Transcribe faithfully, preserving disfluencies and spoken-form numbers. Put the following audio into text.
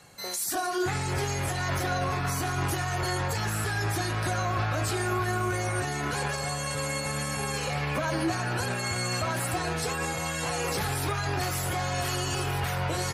Some legends are told, some turn to dust and to gold, but you will remember me, remember me. For centuries, just one mistake.